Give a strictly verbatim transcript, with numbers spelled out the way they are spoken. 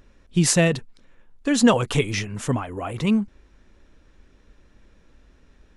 He said, "There's no occasion for my writing."